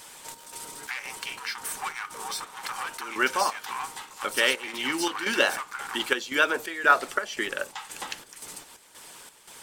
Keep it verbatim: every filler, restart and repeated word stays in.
Rip off. Okay? And you will do that because you haven't figured out the pressure yet.